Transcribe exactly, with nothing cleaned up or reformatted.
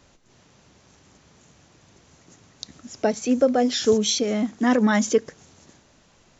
Спасибо большущее, нормасик.